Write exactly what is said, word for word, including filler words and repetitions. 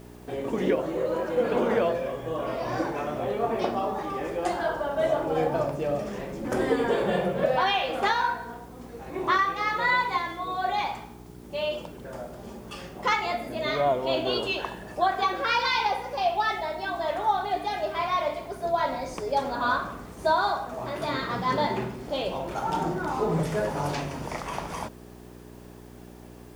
都有，都有。Oke, so agama dan murid， 给看你的纸巾啊，给第一句，我讲 highlight 的是可以万能用的，如果我没有叫你 highlight 的，就不是万能使用了哈。So 看一下 agama， 可以。